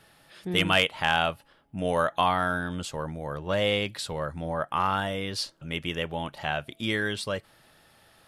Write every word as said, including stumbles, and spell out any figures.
Hmm. They might have more arms or more legs or more eyes. Maybe they won't have ears like